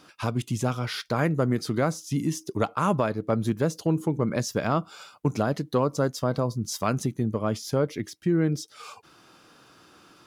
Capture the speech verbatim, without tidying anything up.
habe ich die Sarah Stein bei mir zu Gast. Sie ist oder arbeitet beim Südwestrundfunk, beim S W R und leitet dort seit zwanzig zwanzig den Bereich Search Experience.